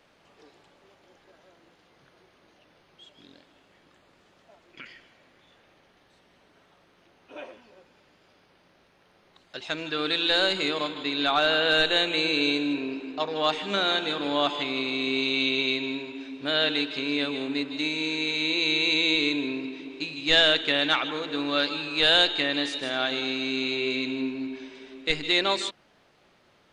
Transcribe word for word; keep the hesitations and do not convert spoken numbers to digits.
بسم الله. الحمد لله رب العالمين الرحمن الرحيم مالك يوم الدين إياك نعبد وإياك نستعين اهدنا